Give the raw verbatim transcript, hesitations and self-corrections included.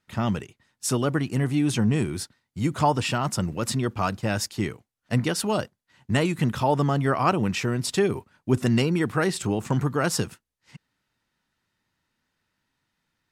Comedy, celebrity interviews, or news, you call the shots on what's in your podcast queue. And guess what? Now you can call them on your auto insurance too with the Name Your Price tool from Progressive.